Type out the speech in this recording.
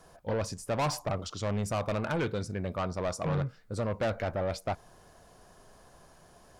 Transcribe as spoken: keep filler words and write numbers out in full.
olla sit sitä vastaan, koska se on niin saatanan älytön se niiden kansalaisaloite, mm. ja se on pelkkää tällaista